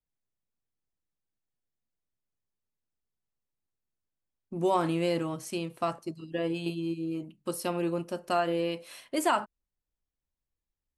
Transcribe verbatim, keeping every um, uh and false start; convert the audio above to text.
Buoni, vero? Sì, infatti dovrei, possiamo ricontattare. Esatto,